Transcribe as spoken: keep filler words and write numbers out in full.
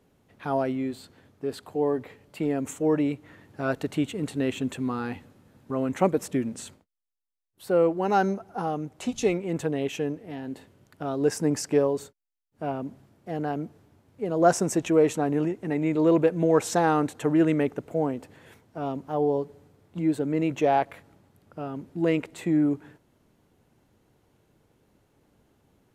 how I use this Korg T M forty uh, to teach intonation to my Rowan trumpet students. So when I'm um, teaching intonation and uh, listening skills, um, and I'm in a lesson situation I need, and I need a little bit more sound to really make the point, um, I will use a mini jack um, link to